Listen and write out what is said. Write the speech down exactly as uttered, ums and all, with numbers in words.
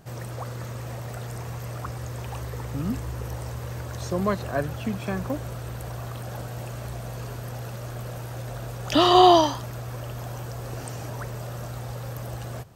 Hmm? So much attitude, Shanko? Oh!